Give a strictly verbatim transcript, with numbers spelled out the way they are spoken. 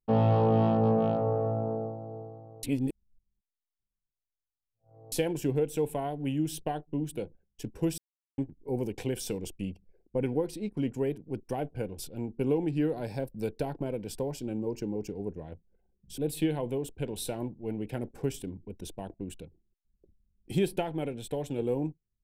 Examples you heard so far, we use Spark Booster to push over the cliff, so to speak. But it works equally great with drive pedals. And below me here, I have the Dark Matter Distortion and Mojo Mojo Overdrive. So let's hear how those pedals sound when we kind of push them with the Spark Booster. Here's Dark Matter Distortion alone.